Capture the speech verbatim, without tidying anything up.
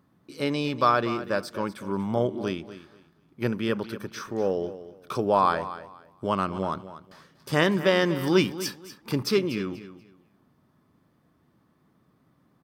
anybody that's going to remotely going to be able to control Kawhi one-on-one. Can Van Vliet continue